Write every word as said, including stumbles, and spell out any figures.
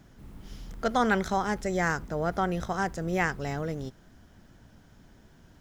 ก็ตอนนั้นเขาอาจจะอยากแต่ว่าตอนนี้เขาอาจจะไม่อยากแล้วอะไรอย่างงี้